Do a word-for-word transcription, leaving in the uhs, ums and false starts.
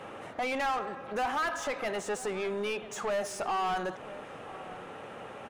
Now, you know, the hot chicken is just a unique twist on the